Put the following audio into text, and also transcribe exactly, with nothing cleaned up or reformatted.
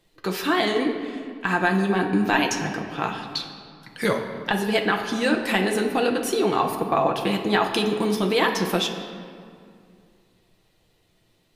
gefallen, aber niemanden weitergebracht. Ja. Also wir hätten auch hier keine sinnvolle Beziehung aufgebaut. Wir hätten ja auch gegen unsere Werte verstoßen.